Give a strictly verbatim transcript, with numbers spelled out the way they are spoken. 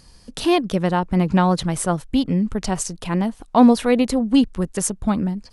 I can't give it up and acknowledge myself beaten, protested Kenneth, almost ready to weep with disappointment.